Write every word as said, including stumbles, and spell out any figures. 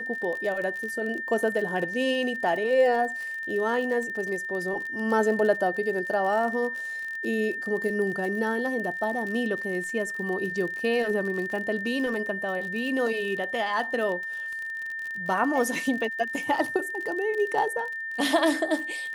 ocupó y ahora son cosas del jardín y tareas y vainas, y pues mi esposo más embolatado que yo en el trabajo y como que nunca hay nada en la agenda para mí, lo que decías, como ¿y yo qué? O sea, a mí me encanta el vino, me encantaba el vino y ir a teatro. Vamos, invéntate algo, sácame de mi casa.